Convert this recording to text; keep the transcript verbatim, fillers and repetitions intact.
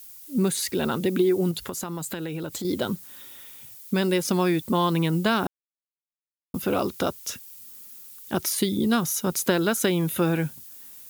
musklerna. Det blir ju ont på samma ställe hela tiden. Men det som var utmaningen där, för allt att, att synas och att ställa sig inför